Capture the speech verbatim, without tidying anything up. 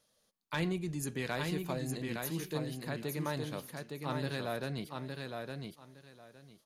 Einige dieser Bereiche Einige fallen diese in Bereiche die Zuständigkeit, in die der, Zuständigkeit der Gemeinschaft, andere leider nicht. Andere leider nicht. Andere leider nicht.